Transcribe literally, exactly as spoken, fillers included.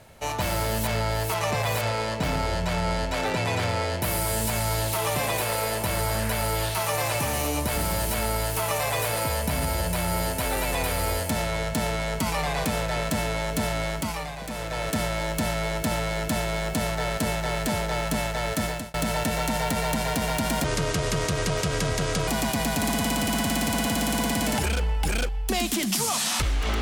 Make it drop.